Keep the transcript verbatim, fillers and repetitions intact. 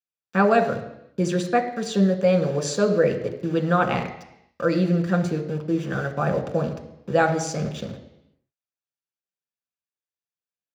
However, his respect for Sir Nathaniel was so great that he would not act, or even come to a conclusion on a vital point, without his sanction.